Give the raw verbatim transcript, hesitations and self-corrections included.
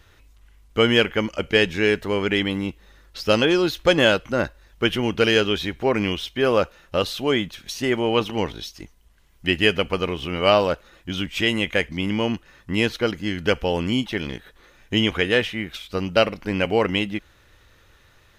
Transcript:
По меркам, опять же, этого времени становилось понятно, почему Талия до сих пор не успела освоить все его возможности. Ведь это подразумевало изучение как минимум нескольких дополнительных и не входящих в стандартный набор медиков.